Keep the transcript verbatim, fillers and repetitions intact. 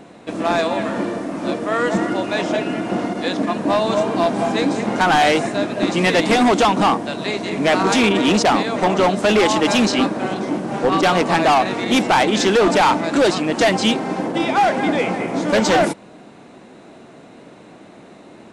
Fly over. The first formation is composed of six. 看来今天的天候状况应该不至于影响空中分列式的进行。我们将可以看到一百一十六架各型的战机，第二梯队分成。